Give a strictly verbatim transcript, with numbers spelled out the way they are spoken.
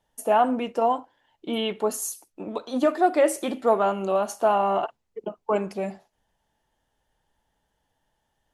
este ámbito y pues y yo creo que es ir probando hasta que lo encuentre.